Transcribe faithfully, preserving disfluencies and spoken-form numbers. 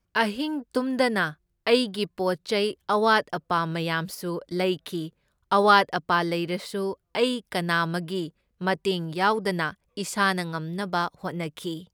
ꯑꯍꯤꯡ ꯇꯨꯝꯗꯅ ꯑꯩꯒꯤ ꯄꯣꯠ ꯆꯩ ꯑꯋꯥꯠ ꯑꯄꯥ ꯃꯌꯥꯝꯁꯨ ꯂꯩꯈꯤ, ꯑꯋꯥꯠ ꯑꯄꯥ ꯂꯩꯔꯁꯨ ꯑꯩ ꯀꯅꯥꯃꯒꯤ ꯃꯇꯦꯡ ꯌꯥꯎꯗꯅ ꯏꯁꯥꯅ ꯉꯝꯅꯕ ꯍꯣꯠꯅꯈꯤ꯫